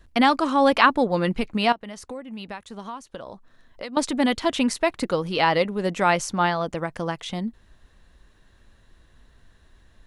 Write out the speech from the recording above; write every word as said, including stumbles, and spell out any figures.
An alcoholic apple woman picked me up and escorted me back to the hospital. It must have been a touching spectacle, he added, with a dry smile at the recollection.